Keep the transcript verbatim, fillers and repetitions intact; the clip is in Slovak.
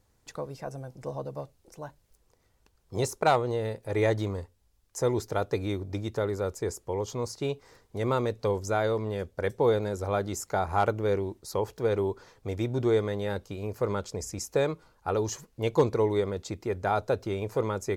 vychádzame dlhodobo zle? Nesprávne riadime celú stratégiu digitalizácie spoločnosti. Nemáme to vzájomne prepojené z hľadiska hardvéru, softvéru. My vybudujeme nejaký informačný systém, ale už nekontrolujeme, či tie dáta, tie informácie,